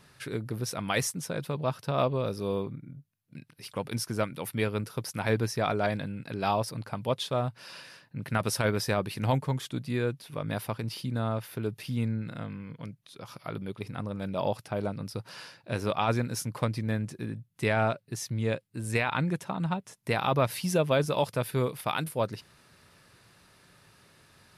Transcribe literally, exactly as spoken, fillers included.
gewiss am meisten Zeit verbracht habe. Also ich glaube insgesamt auf mehreren Trips ein halbes Jahr allein in Laos und Kambodscha. Ein knappes halbes Jahr habe ich in Hongkong studiert, war mehrfach in China, Philippinen ähm, und ach, alle möglichen anderen Länder auch, Thailand und so. Also Asien ist ein Kontinent, der es mir sehr angetan hat, der aber fieserweise auch dafür verantwortlich ist.